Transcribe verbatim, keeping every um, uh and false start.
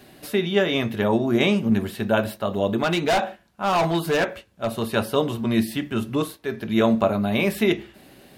Seria entre a U E M, Universidade Estadual de Maringá, a AMUSEP, Associação dos Municípios do Setentrião Paranaense,